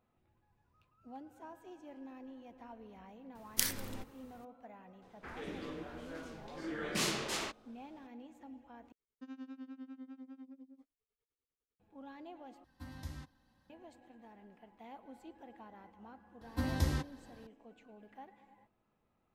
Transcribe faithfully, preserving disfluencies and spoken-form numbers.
वंसासि जीर्णानि यथा विहाय नवानि निर्मिति नरोपराणि तथा नैनानि संपाति। पुराने वस्त्र वस्त्र धारण करता है, उसी प्रकार आत्मा पुराने शरीर को छोड़कर